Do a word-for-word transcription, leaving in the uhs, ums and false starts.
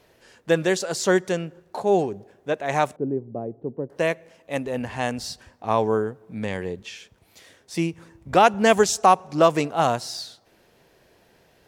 then there's a certain code that I have to live by to protect and enhance our marriage. See, God never stopped loving us